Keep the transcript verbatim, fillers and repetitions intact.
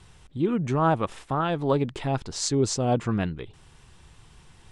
You'd drive a five-legged calf to suicide from envy.